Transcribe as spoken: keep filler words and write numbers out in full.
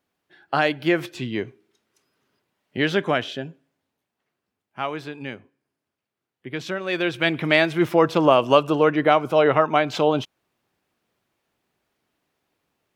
I give to you. Here's a question. How is it new? Because certainly there's been commands before to love. Love the Lord your God with all your heart, mind, soul, and